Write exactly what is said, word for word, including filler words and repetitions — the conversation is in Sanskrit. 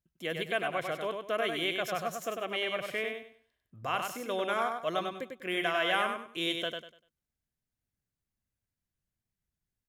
नवनवत्यधिकनवशतोत्तर एकसहस्रतमे वर्षे बार्सिलोना ओलिम्पिक् क्रीडायाम् एतत्